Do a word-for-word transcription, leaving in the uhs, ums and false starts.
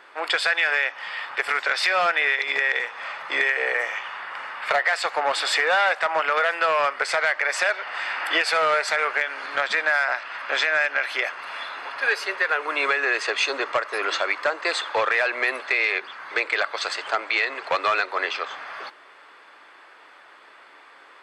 Muchos años de, de frustración y de, y, de, y de fracasos como sociedad, estamos logrando empezar a crecer y eso es algo que nos llena, nos llena de energía. ¿Ustedes sienten algún nivel de decepción de parte de los habitantes o realmente ven que las cosas están bien cuando hablan con ellos?